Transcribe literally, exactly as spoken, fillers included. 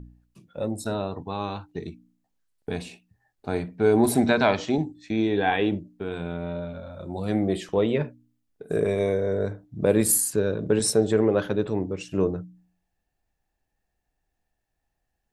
خمسة أربعة لإيه؟ ماشي. طيب موسم تلاتة وعشرين في لعيب آه، مهم شوية. آه، باريس آه، باريس سان جيرمان أخدته من برشلونة.